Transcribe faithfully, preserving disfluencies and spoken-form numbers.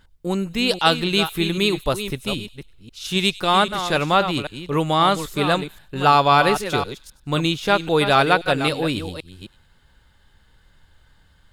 उं'दी अगली फिल्मी उपस्थिति श्रीकांत शर्मा दी रोमांस फिल्म लावारिस च मनीषा कोइराला कन्नै होई ही।